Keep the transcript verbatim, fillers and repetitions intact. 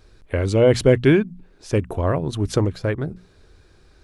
"As I expected," said Quarles with some excitement.